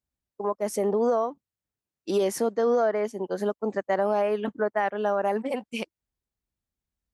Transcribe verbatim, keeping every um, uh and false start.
como que se endeudó y esos deudores entonces lo contrataron a él y lo explotaron laboralmente.